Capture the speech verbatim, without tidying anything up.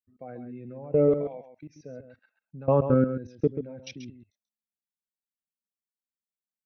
by Leonardo of Pisa, now known as Fibonacci.